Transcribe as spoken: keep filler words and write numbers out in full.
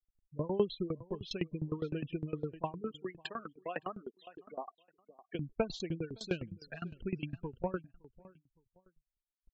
Those who had forsaken the religion of their fathers returned by hundreds to God, confessing their sins and pleading for pardon.